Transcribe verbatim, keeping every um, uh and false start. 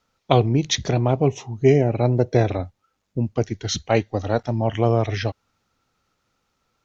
Al mig cremava el foguer arran de terra, un petit espai quadrat amb orla de rajol.